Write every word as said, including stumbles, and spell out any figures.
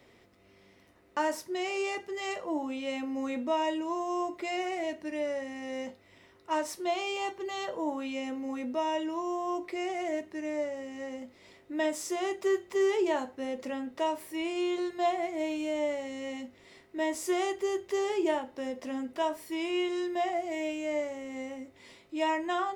Asme yepne uye muy balu kepre, asme yepne uye muy balu kepre, mesetet yape trantafil meye, mesetet yape trantafil meye, yarna